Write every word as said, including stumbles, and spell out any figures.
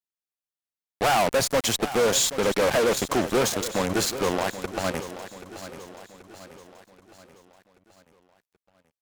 Wow, that's not just the verse that I go, hey, that's a cool verse this morning. This is the life defining.